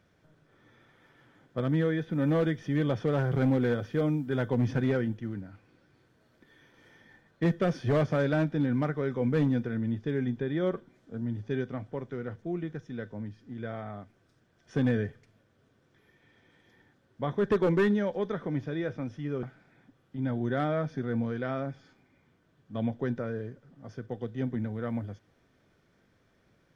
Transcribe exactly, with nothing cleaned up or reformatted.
Para mí hoy es un honor exhibir las obras de remodelación de la Comisaría veintiuno. Estas llevadas adelante en el marco del convenio entre el Ministerio del Interior, el Ministerio de Transporte y Obras Públicas y la, y la C N D. Bajo este convenio, otras comisarías han sido inauguradas y remodeladas. Damos cuenta de hace poco tiempo inauguramos las